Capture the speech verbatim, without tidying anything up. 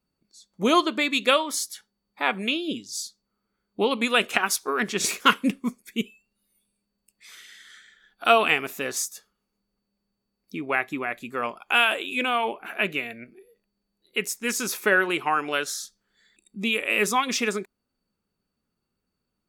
Will the baby ghost have knees? Will it be like Casper and just kind of be... Oh, Amethyst. You wacky, wacky girl. Uh, you know, again, it's this is fairly harmless. The As long as she doesn't